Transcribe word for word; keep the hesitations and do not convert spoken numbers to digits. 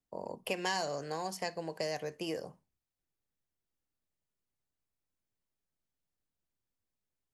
o quemado, ¿no? O sea, como que derretido.